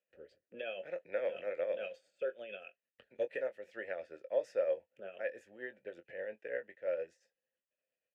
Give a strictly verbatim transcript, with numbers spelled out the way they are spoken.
person. No. I don't know, no, not at all. No, certainly not. Okay, not for three houses. Also, no. I, it's weird that there's a parent there because